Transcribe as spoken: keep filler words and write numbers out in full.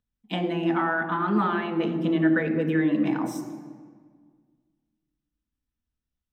and they are online that you can integrate with your emails.